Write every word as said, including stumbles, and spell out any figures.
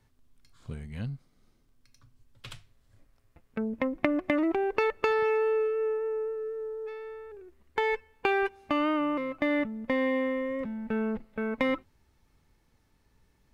Play again.